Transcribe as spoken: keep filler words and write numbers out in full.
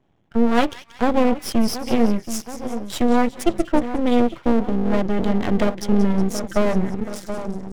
Unlike other two-spirits, she wore typical female clothing rather than adopting men's garments.